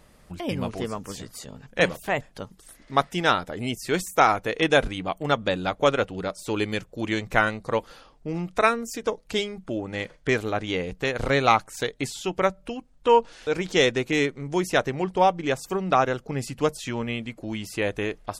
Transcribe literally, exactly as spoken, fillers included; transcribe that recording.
È in ultima posizione, eh, perfetto. Mattinata, inizio estate ed arriva una bella quadratura Sole-Mercurio in Cancro, un transito che impone per l'Ariete relax e soprattutto richiede che voi siate molto abili a sfrondare alcune situazioni di cui siete